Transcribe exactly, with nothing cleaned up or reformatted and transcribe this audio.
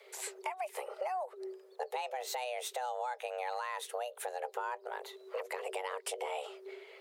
Everything new. The papers say you're still working your last week for the department. I've got to get out today.